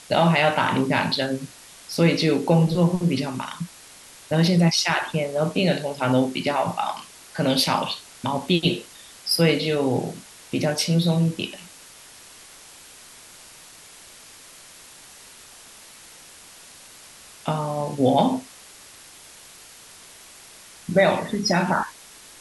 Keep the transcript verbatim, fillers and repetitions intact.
然后还要打流感针，所以就工作会比较忙。然后现在夏天，然后病人通常都比较啊、可能少毛病，所以就比较轻松一点。呃，我没有是相反。